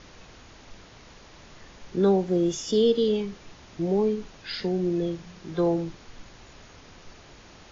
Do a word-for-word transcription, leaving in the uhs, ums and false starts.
Новые серии «Мой шумный дом».